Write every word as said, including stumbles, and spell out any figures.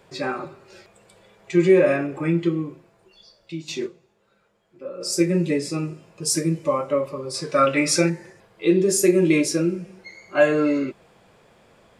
channel. Today I am going to teach you the second lesson, the second part of our sitar lesson. In this second lesson, I will